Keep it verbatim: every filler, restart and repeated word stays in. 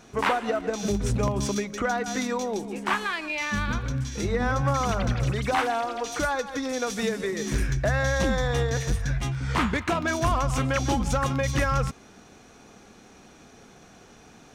Everybody have them boobs now, so me cry for you. You come on, yeah. Yeah, man. Me gala, me cry for you, no baby. Hey. Because me want to see me boobs and me can't.